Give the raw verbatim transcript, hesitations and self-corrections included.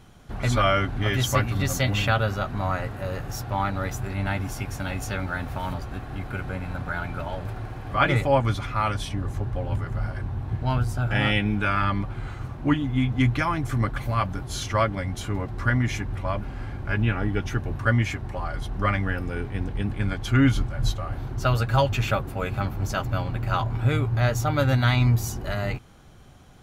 So yeah, I've just, you just sent shudders up my uh, spine recently in eighty-six and eighty-seven grand finals that you could have been in the brown and gold. eighty-five yeah. was the hardest year of football I've ever had. Why was it so hard? And um, well, you, you're going from a club that's struggling to a premiership club, and you know you've got triple premiership players running around the in the, in, in the twos at that stage. So it was a culture shock for you coming from South Melbourne to Carlton. Who uh, some of the names? Uh,